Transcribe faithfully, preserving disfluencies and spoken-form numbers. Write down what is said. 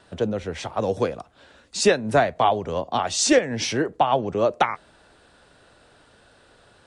真的是啥都会了。现在八五折啊，限时八五折大。